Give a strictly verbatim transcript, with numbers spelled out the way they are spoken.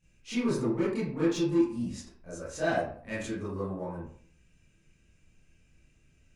"She was the Wicked Witch of the East, as I said," answered the little woman.